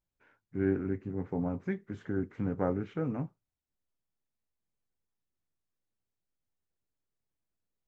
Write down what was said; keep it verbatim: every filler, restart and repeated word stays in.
de l'équipe informatique, puisque tu n'es pas le seul, non?